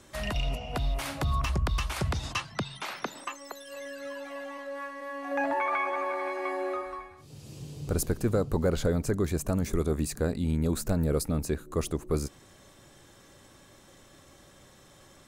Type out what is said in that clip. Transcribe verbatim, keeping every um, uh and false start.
Perspektywa pogarszającego się stanu środowiska i nieustannie rosnących kosztów pozycji